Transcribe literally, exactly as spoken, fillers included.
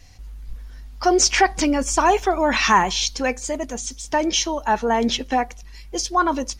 Constructing a cipher or hash to exhibit a substantial avalanche effect is one of its